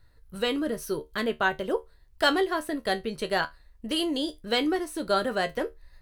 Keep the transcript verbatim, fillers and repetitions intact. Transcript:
వెన్మురసు అనే పాటలో కమల్ హాసన్ కనిపించగా, దీన్ని వెన్మరస్సు గౌరవార్థం